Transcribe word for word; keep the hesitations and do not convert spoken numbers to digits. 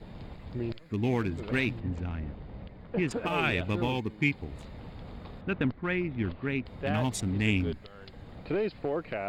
The Lord is great in Zion. He is high above all the peoples. Let them praise your great and awesome name. Today's forecast